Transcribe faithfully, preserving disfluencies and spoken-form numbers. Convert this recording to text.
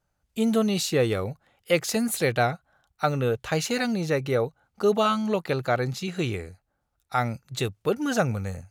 इन्ड'नेशियायाव एक्सेन्स रेटआ आंनो थायसे रांनि जायगायाव गोबां ल'केल कारेन्सि होयो, आं जोबोद मोजां मोनो।